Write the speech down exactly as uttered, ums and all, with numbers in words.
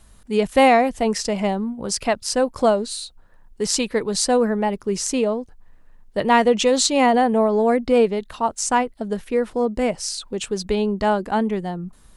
The affair, thanks to him, was kept so close, the secret was so hermetically sealed, that neither Josiana nor Lord David caught sight of the fearful abyss which was being dug under them.